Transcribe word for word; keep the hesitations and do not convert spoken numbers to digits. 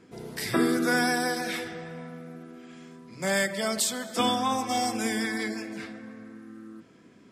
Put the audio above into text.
그대 내 곁을 떠나는